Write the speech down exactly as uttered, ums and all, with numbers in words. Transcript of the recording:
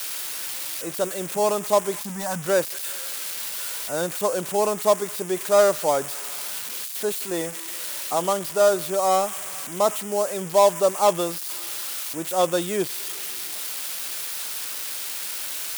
It's an important topic to be addressed, an important topic to be clarified, especially amongst those who are much more involved than others, which are the youth.